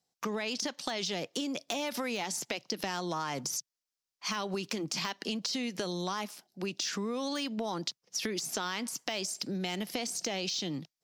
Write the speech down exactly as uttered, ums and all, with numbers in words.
greater pleasure in every aspect of our lives. How we can tap into the life we truly want through science-based manifestation